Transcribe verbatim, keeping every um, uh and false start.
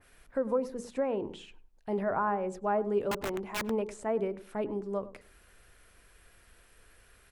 Her voice was strange, and her eyes, widely opened, had an excited, frightened look.